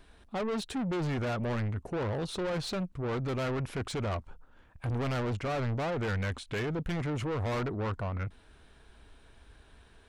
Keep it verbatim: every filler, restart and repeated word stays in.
I was too busy that morning to quarrel, so I sent word that I would fix it up, and when I was driving by there next day, the painters were hard at work on it.